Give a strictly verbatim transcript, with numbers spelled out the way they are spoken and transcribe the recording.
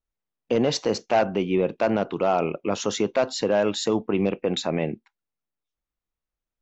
En este estat de llibertat natural, la societat serà el seu primer pensament.